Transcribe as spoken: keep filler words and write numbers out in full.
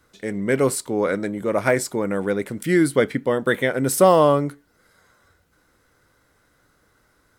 in middle school, and then you go to high school and are really confused why people aren't breaking out into song.